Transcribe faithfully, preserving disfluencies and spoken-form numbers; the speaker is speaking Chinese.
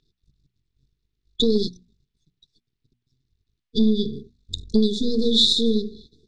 对，嗯，你说的是